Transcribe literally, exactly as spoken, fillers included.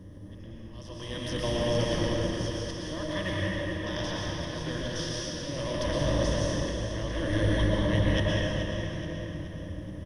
Mausoleums and all those other ones. They are kind of last, they're just in a hotel.